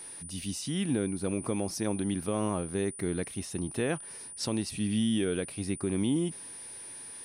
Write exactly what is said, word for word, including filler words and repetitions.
difficile. Nous avons commencé en deux mille vingt avec la crise sanitaire. S'en est suivie la crise économique.